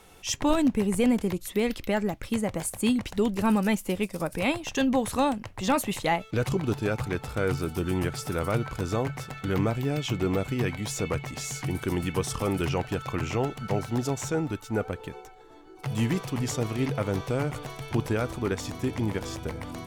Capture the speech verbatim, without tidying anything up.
Je suis pas une Parisienne intellectuelle qui perd de la prise à pastilles puis d'autres grands moments hystériques européens, je suis une beauceronne, puis j'en suis fière. La troupe de théâtre Les treize de l'Université Laval présente Le mariage de Marie-Auguste Sabatis, une comédie beauceronne de Jean-Pierre Coljon dans une mise en scène de Tina Paquette. Du huit au dix avril à vingt heures au Théâtre de la Cité universitaire.